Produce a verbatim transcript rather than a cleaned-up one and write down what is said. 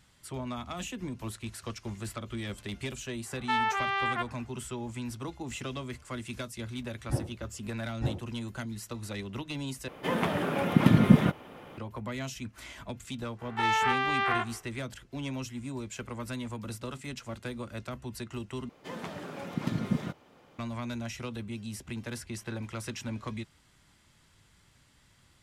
Słona, a siedmiu polskich skoczków wystartuje w tej pierwszej serii czwartkowego konkursu w Innsbrucku. W środowych kwalifikacjach lider klasyfikacji generalnej turnieju Kamil Stoch zajął drugie miejsce. Kobayashi. Obfite opady śniegu i porywisty wiatr uniemożliwiły przeprowadzenie w Oberstdorfie czwartego etapu cyklu turnieju. Planowane na środę biegi sprinterskie stylem klasycznym kobiet